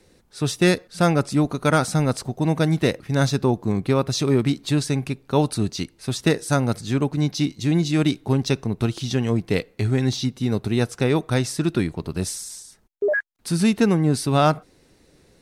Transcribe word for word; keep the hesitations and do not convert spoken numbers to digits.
そしてさんがつようかからさんがつここのかにてフィナンシェトークン受け渡し及び抽選結果を通知。そしてさんがつじゅうろくにちじゅうにじよりコインチェックの取引所において エフエヌシーティー の取り扱いを開始するということです。続いてのニュースは、